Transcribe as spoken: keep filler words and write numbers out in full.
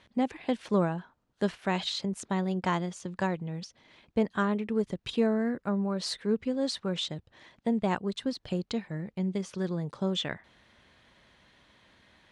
Never had Flora, the fresh and smiling goddess of gardeners, been honored with a purer or more scrupulous worship than that which was paid to her in this little enclosure.